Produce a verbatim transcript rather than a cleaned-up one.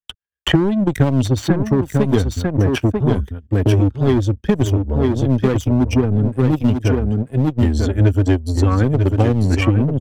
Turing becomes a central figure at Bletchley Park, where he plays a pivotal role in breaking the German enigma code. His innovative design of the bomb machine